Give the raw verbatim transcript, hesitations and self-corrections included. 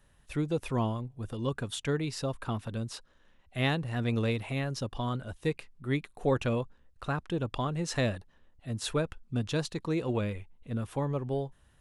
through the throng with a look of sturdy self-confidence, and, having laid hands upon a thick Greek quarto, clapped it upon his head, and swept majestically away in a formidable